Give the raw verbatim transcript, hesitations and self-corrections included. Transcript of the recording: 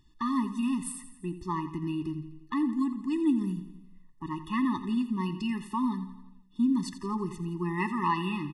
"Ah, yes," replied the maiden, "I would willingly, but I cannot leave my dear fawn. He must go with me wherever I am."